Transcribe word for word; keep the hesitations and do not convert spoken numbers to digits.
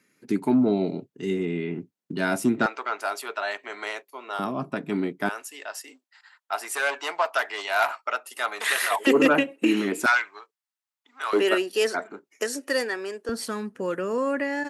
Estoy como eh, ya sin tanto cansancio, otra vez me meto, nado hasta que me canse y así. Así se da el tiempo hasta que ya prácticamente me aburra y me salgo. Y me voy Pero ¿y qué es, esos entrenamientos son por hora